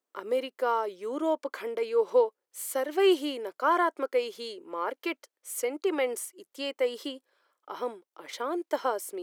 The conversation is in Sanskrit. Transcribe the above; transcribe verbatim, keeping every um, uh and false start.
अमेरिकायूरोप्खण्डयोः सर्वैः नकारात्मकैः मार्केट् सेण्टिमेण्ट्स् इत्येतैः अहम् अशान्तः अस्मि।